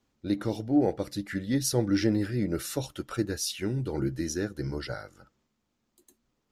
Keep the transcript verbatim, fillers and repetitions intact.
Les corbeaux en particulier semblent générer une forte prédation dans le désert des Mojaves.